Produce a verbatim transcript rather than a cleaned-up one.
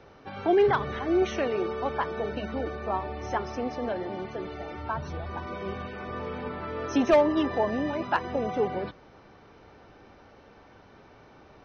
国民党残余势力和反动地主武装向新生的人民政权发起了反击，其中一伙名为反共救国